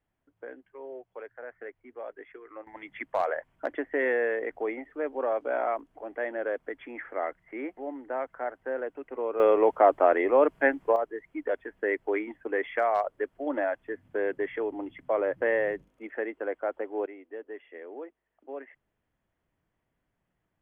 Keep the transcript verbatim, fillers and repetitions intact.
pentru colectarea selectivă a deșeurilor municipale. Aceste ecoinsule vor avea containere pe cinci fracții. Vom da cartele tuturor locatarilor pentru a deschide aceste ecoinsule și a depune aceste deșeuri municipale pe diferitele categorii de deșeuri. Vor